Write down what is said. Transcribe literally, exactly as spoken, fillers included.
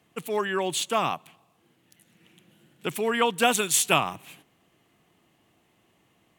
The four-year-old stop. The four-year-old doesn't stop.